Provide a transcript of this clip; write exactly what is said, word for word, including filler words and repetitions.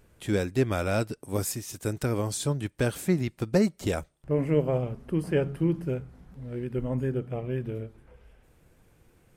Actuel des malades, voici cette intervention du père Philippe Beitia. Bonjour à tous et à toutes. Vous m'avez demandé de parler de,